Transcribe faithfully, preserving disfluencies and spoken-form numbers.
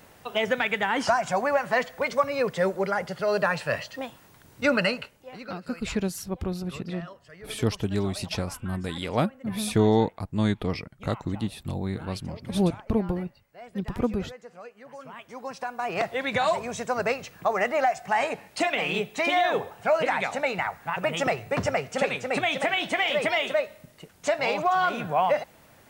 There's the mega dice. Right, so we went first. Which one of you two would like to throw the dice first? Me. You, Monique. А как еще раз вопрос звучит? Все, что делаю сейчас, надоело. Uh-huh. Все одно и то же. Как увидеть новые возможности? Вот, пробовать. Не попробуешь?